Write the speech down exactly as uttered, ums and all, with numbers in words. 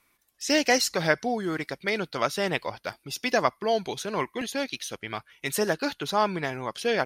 See käis ka ühe puujuurikat meenutava seene kohta, mis pidavat ploompuu sõnul küll söögiks sobima, ent selle kõhtu saamine nõuab sööjalt